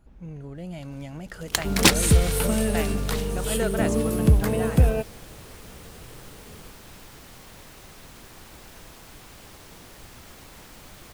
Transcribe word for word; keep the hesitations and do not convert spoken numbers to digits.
มึงรู้ได้ไงมึงยังไม่เคยแต่งเลยแต่งแล้วค่อยเลิกก็ได้สมมติมันทำไม่ได้